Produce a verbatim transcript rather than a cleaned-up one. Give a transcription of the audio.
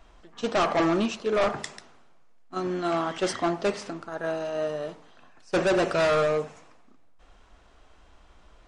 explicita a comuniștilor în acest context în care se vede că